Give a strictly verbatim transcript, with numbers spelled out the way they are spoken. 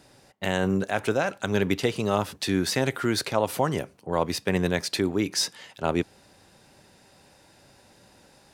And after that, I'm going to be taking off to Santa Cruz, California, where I'll be spending the next two weeks. And I'll be